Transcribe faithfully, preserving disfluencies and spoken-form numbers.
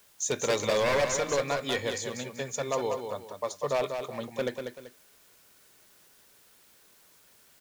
Se trasladó a Barcelona y ejerció una intensa labor, tanto pastoral como intelectual.